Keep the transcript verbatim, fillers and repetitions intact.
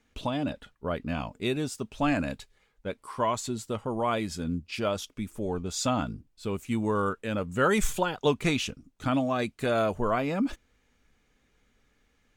planet right now. It is the planet that crosses the horizon just before the sun. So if you were in a very flat location, kind of like uh, where I am,